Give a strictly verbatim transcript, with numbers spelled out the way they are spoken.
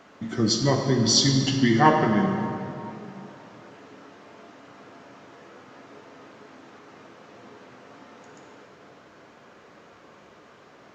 because nothing seemed to be happening.